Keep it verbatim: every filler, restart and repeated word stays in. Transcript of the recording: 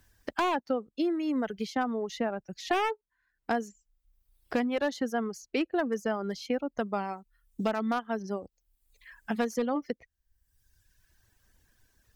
אה, טוב, אם היא מרגישה מאושרת עכשיו, אז כנראה שזה מספיק לה, וזהו, נשאיר אותה ברמה הזאת. אבל זה לא עובד